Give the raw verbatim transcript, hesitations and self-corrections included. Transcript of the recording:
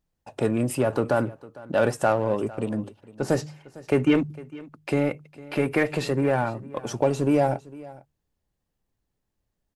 experiencia total de haber estado experimentando. Entonces, ¿qué tiempo, qué, qué crees que sería, o sea, cuál sería